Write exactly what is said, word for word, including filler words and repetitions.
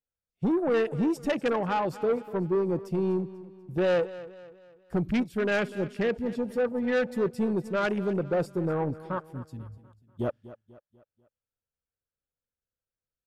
He went, he's taken Ohio State from being a team that competes for national championships every year to a team that's not even the best in their own conference anymore. Yep. Yep. Yep. Yep.